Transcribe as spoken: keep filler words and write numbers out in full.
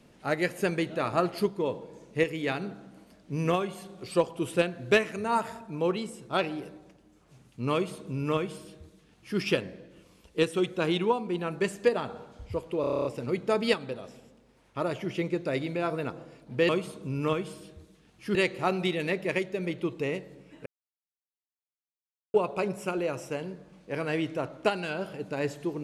Agertzen baita Haltsuko herrian, noiz sortu zen Bernard Maurice Harriet. Noiz, noiz, xuxen. Ez oita hiruan, behinan bezperan sortu zen, oita bian beraz. Hara xuxenketa egin behar dena. Noiz, noiz, xuxek handirenek erraiten behitute, apaintzalea zen, eran ebita Tanner eta ez turna